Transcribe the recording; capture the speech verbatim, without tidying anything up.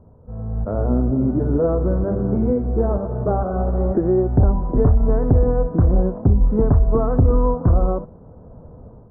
need your love and I need your body. Ты там, где я нет, нет, не звоню.